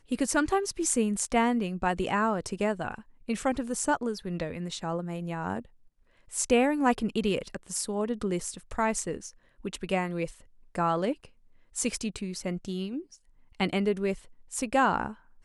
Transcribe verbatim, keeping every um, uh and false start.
He could sometimes be seen standing by the hour together in front of the sutler's window in the Charlemagne yard, staring like an idiot at the sordid list of prices which began with garlic, sixty-two centimes, and ended with cigar,